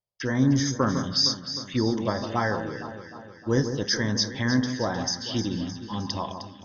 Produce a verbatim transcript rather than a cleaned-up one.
Strange furnace fueled by firewood, with a transparent flask heating on top.